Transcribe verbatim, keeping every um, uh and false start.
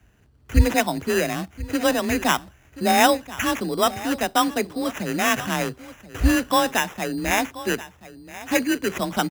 พี่ไม่ใช่ของพี่นะพี่ก็จะไม่จับแล้วถ้าสมมติว่าพี่จะต้องไปพูดใส่หน้าใครพี่ก็จะใส่แมสปิดให้พี่ปิดสองสาม